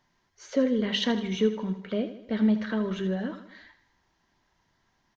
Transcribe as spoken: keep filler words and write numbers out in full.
Seul l'achat du jeu complet permettra au joueur